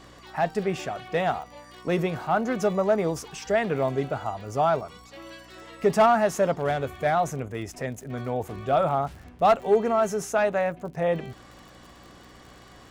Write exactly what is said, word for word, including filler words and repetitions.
had to be shut down, leaving hundreds of millennials stranded on the Bahamas island. Qatar has set up around a thousand of these tents in the north of Doha, but organisers say they have prepared